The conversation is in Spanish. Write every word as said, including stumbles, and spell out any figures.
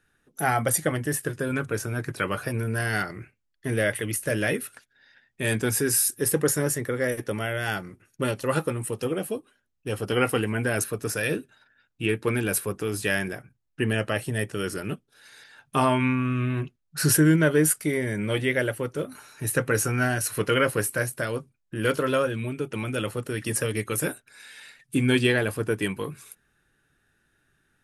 Ah, básicamente se trata de una persona que trabaja en una, en la revista Life. Entonces, esta persona se encarga de tomar, am, bueno, trabaja con un fotógrafo, y el fotógrafo le manda las fotos a él, y él pone las fotos ya en la primera página y todo eso, ¿no? Am, sucede una vez que no llega la foto, esta persona, su fotógrafo está hasta o- el otro lado del mundo tomando la foto de quién sabe qué cosa, y no llega la foto a tiempo.